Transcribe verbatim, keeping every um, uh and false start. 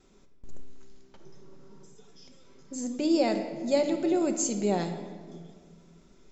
сбер я люблю тебя